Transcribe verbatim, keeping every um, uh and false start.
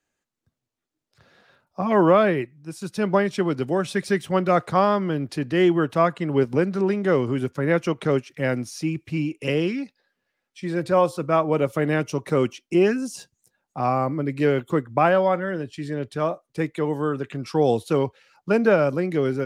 All right. This is Tim Blanchard with divorce six six one dot com. And today we're talking with Linda Lingo, who's a financial coach and C P A. She's going to tell us about what a financial coach is. Uh, I'm going to give a quick bio on her, and then she's going to tell, take over the controls. So Linda Lingo is a